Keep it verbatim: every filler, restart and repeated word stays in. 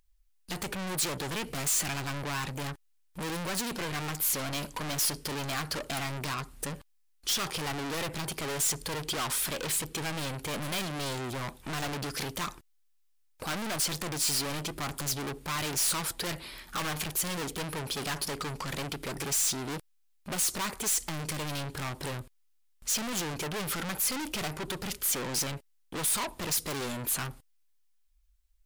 La tecnologia dovrebbe essere all'avanguardia. Nei linguaggi di programmazione, come ha sottolineato Eran Gat, ciò che la migliore pratica del settore ti offre effettivamente non è il meglio, ma la mediocrità. Quando una certa decisione ti porta a sviluppare il software a una frazione del tempo impiegato dai concorrenti più aggressivi, best practice è un termine improprio. Siamo giunti a due informazioni che reputo preziose. Lo so per esperienza.